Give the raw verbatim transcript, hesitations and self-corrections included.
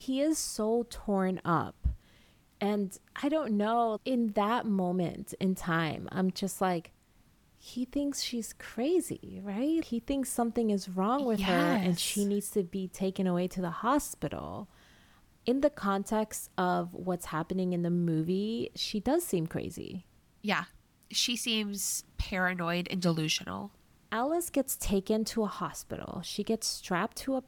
he is so torn up. And I don't know, in that moment in time, I'm just like, he thinks she's crazy, right? He thinks something is wrong with yes. her and she needs to be taken away to the hospital. In the context of what's happening in the movie, she does seem crazy. Yeah, she seems paranoid and delusional. Alice gets taken to a hospital. She gets strapped to a